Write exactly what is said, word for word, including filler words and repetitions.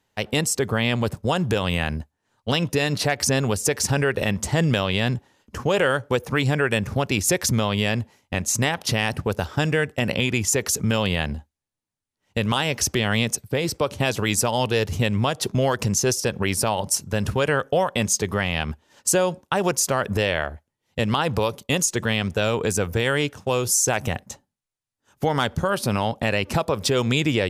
by Instagram with one billion. LinkedIn checks in with six hundred ten million, Twitter with three hundred twenty-six million, and Snapchat with one hundred eighty-six million. In my experience, Facebook has resulted in much more consistent results than Twitter or Instagram, so I would start there. In my book, Instagram, though, is a very close second. For my personal, at a Cup of Joe Media